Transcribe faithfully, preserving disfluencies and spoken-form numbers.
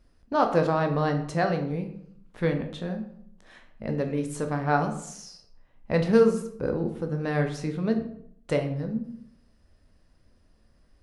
Not that I mind telling you. Furniture, and the lease of a house, and his bill for the marriage settlement, damn him.